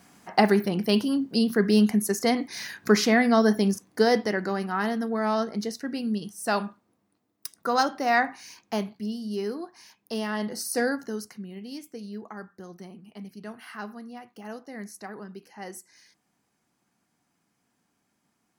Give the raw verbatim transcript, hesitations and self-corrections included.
everything, thanking me for being consistent, for sharing all the things good that are going on in the world, and just for being me. So go out there and be you and serve those communities that you are building. And if you don't have one yet, get out there and start one, because